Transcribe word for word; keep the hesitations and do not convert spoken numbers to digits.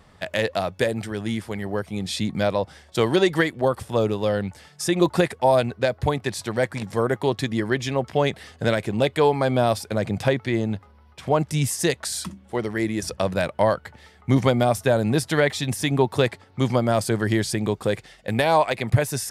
uh, bend relief when you're working in sheet metal. So a really great workflow to learn. Single click on that point that's directly vertical to the original point, and then I can let go of my mouse and I can type in twenty-six for the radius of that arc. Move my mouse down in this direction, single click, move my mouse over here, single click, and now I can press